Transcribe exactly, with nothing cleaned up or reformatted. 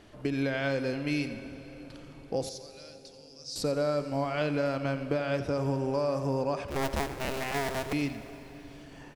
بالعالمين، والصلاة والسلام على من بعثه الله رحمة للعالمين